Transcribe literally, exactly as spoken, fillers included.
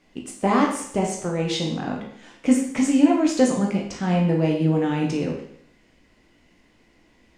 It's, that's desperation mode. Because because the universe doesn't look at time the way you and I do.